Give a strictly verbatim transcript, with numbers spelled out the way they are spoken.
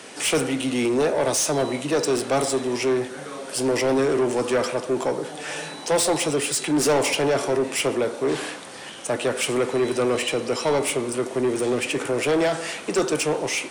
przedwigilijny oraz sama Wigilia to jest bardzo duży, wzmożony ruch w oddziałach ratunkowych. To są przede wszystkim zaostrzenia chorób przewlekłych, tak jak przewlekłe niewydolności oddechowe, przewlekłe niewydolności krążenia i dotyczą